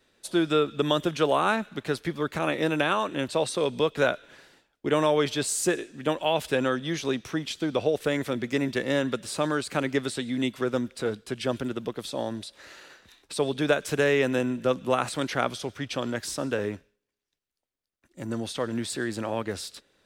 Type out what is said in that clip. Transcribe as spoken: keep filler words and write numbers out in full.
through the, the month of July because people are kind of in and out, and it's also a book that we don't always just sit, we don't often or usually preach through the whole thing from beginning to end, but the summers kind of give us a unique rhythm to, to jump into the book of Psalms. So we'll do that today, and then the last one Travis will preach on next Sunday, and then we'll start a new series in August.